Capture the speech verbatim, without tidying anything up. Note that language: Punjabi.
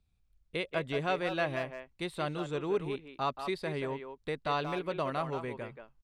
ਇਹ ਅਜਿਹਾ ਵੇਲਾ ਹੈ ਕਿ ਸਾਨੂੰ ਜ਼ਰੂਰ ਹੀ ਆਪਸੀ ਸਹਿਯੋਗ ਤੇ ਤਾਲਮੇਲ ਵਧਾਉਣਾ ਹੋਵੇਗਾ।